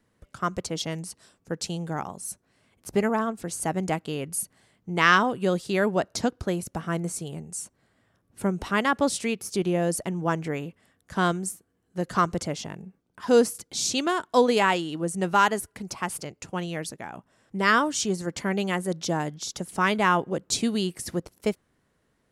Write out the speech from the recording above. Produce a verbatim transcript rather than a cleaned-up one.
competitions for teen girls. It's been around for seven decades. Now you'll hear what took place behind the scenes. From Pineapple Street Studios and Wondery comes The Competition. Host Shima Oliai was Nevada's contestant twenty years ago. Now she is returning as a judge to find out what two weeks with fifty